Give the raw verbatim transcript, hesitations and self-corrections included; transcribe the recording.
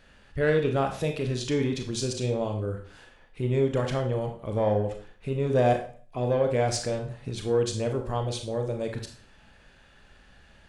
Harry did not think it his duty to resist any longer. He knew D'Artagnan of old. He knew that, although a Gascon, his words never promised more than they could.